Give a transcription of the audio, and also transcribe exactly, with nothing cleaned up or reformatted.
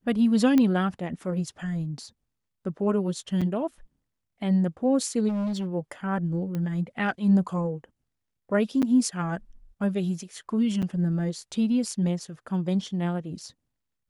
but he was only laughed at for his pains. The porter was turned off, and the poor silly miserable cardinal remained out in the cold, breaking his heart over his exclusion from the most tedious mess of conventionalities.